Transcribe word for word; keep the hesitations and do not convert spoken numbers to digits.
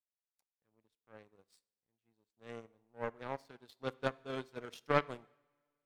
And we just pray this in Jesus' name. And Lord, we also just lift up those that are struggling